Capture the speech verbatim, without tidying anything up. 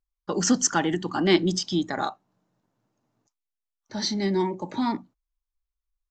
嘘つかれるとかね、道聞いたら。私ね、なんかパン